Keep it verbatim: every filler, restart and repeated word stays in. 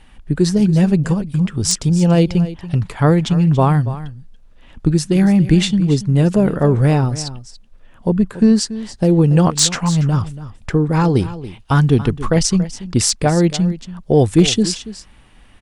because they never got into a stimulating, encouraging environment, because their ambition was never aroused, or because they were not strong enough to rally under depressing, discouraging, or vicious